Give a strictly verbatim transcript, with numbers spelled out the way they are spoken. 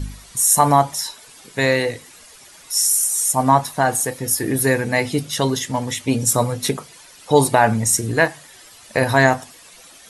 sanat ve sanat felsefesi üzerine hiç çalışmamış bir insanın çıkıp poz vermesiyle e, hayat